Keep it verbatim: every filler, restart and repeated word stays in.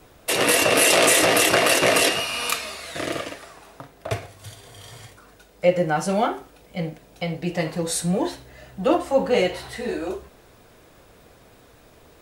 Add another one and, and beat until smooth. Don't forget to